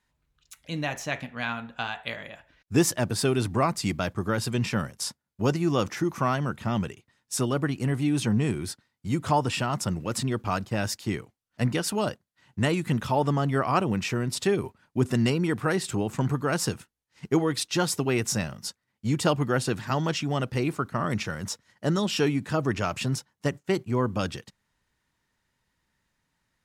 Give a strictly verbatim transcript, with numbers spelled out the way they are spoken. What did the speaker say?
in that second round uh, area. This episode is brought to you by Progressive Insurance. Whether you love true crime or comedy, celebrity interviews or news, you call the shots on what's in your podcast queue. And guess what? Now you can call them on your auto insurance too with the Name Your Price tool from Progressive. It works just the way it sounds. You tell Progressive how much you want to pay for car insurance, and they'll show you coverage options that fit your budget.